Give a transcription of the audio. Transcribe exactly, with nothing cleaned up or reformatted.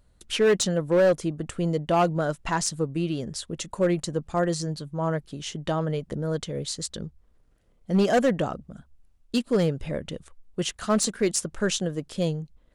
Puritan of royalty between the dogma of passive obedience, which according to the partisans of monarchy should dominate the military system, and the other dogma, equally imperative, which consecrates the person of the king